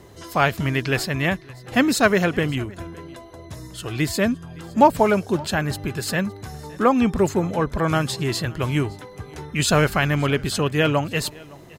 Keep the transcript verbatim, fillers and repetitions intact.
five minute lesson ya hemi sabe help em you. So listen, mo follow good Chinese Peterson, long improve all pronunciation long you. You sabe find em all episode ya long